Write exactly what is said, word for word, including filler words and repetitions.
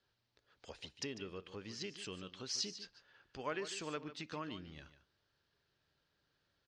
Profitez de votre visite sur notre site pour aller sur la boutique en ligne.